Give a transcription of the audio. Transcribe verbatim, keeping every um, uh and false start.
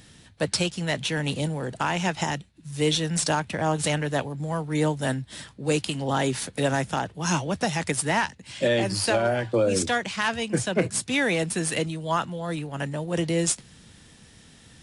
but taking that journey inward. I have had visions, Doctor Alexander, that were more real than waking life. And I thought, wow, what the heck is that? Exactly. And so we start having some experiences, and you want more, you want to know what it is.